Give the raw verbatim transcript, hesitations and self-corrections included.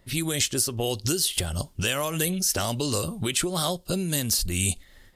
If you wish to support this channel, there are links down below which will help immensely.